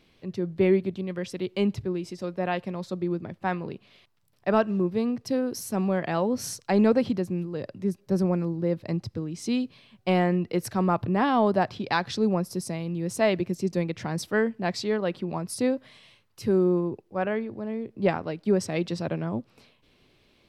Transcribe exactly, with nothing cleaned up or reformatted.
into a very good university in Tbilisi so that I can also be with my family. About moving to somewhere else, I know that he doesn't li- doesn't want to live in Tbilisi, and it's come up now that he actually wants to stay in U S A because he's doing a transfer next year, like he wants to, to, what are you, when are you, yeah, like U S A, just I don't know.